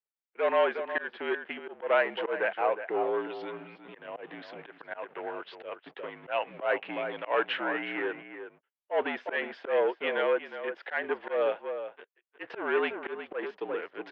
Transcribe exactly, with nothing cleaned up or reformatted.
I don't always appear to it people, but I enjoy the outdoors, and, you know, I do some different outdoor stuff between mountain biking and archery and all these things. So, you know, it's, it's kind of a, it's a really good place to live. It's